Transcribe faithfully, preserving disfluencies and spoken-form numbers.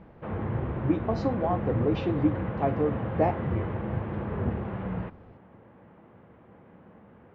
We also won the Malaysian League title that year.